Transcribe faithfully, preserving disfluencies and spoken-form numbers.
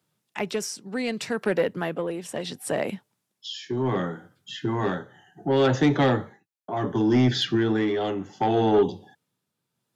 I just reinterpreted my beliefs, I should say. Sure, sure. Well, I think our our beliefs really unfold